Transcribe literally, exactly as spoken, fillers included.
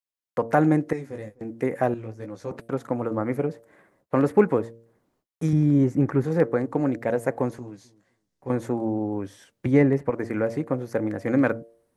totalmente diferente a los de nosotros como los mamíferos, son los pulpos. Y incluso se pueden comunicar hasta con sus, con sus pieles, por decirlo así, con sus terminaciones